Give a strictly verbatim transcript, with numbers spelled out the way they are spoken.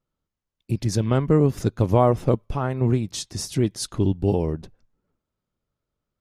It is a member of the Kawartha Pine Ridge District School Board.